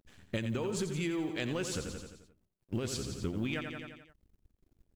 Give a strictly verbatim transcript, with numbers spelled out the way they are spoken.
And those of you, and listen, listen, that we are